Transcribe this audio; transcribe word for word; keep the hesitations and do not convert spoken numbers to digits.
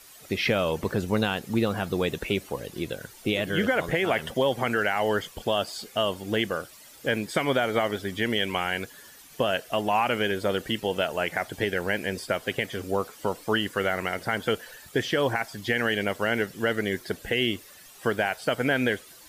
the show because we're not we don't have the way to pay for it either. The editor, you've got to pay like twelve hundred hours plus of labor, and some of that is obviously Jimmy and mine, but a lot of it is other people that like have to pay their rent and stuff. They can't just work for free for that amount of time. So the show has to generate enough re- revenue to pay for that stuff. And then there's